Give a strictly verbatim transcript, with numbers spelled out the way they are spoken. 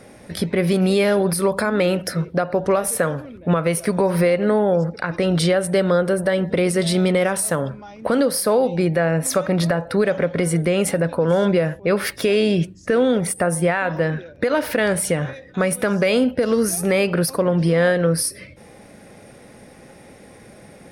que prevenia o deslocamento da população, uma vez que o governo atendia às demandas da empresa de mineração. Quando eu soube da sua candidatura para a presidência da Colômbia, eu fiquei tão extasiada pela França, mas também pelos negros colombianos